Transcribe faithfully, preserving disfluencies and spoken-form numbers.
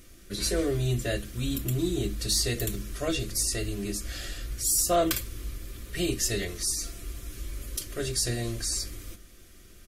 Position means that we need to set in the project settings some peak settings. Project settings.